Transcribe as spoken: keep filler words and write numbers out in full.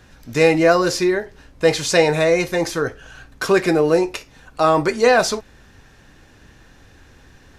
Danielle is here. Thanks for saying hey. Thanks for clicking the link. Um, but yeah, so